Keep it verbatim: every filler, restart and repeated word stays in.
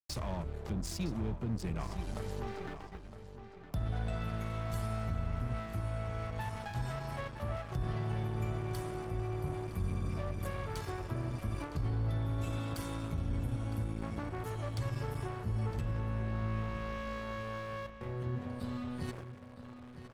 r punt co punt za.